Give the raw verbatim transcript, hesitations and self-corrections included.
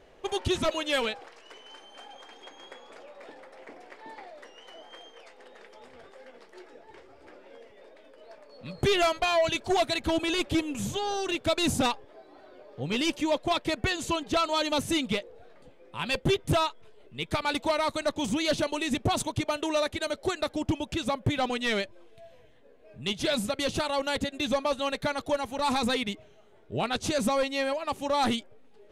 tumbukiza mwenyewe. Mpira ambao ulikuwa katika umiliki mzuri kabisa, umiliki wa kwake Benson January Masinge. Amepita ni kama alikuwa anataka kwenda kuzuia shambulizi Pasco Kibandula, lakini amekwenda kutumbukiza mpira mwenyewe. Ni jezi za Biashara United ndizo ambazo zinaonekana kuwa na furaha zaidi. Wanacheza wenyewe, wanafurahi.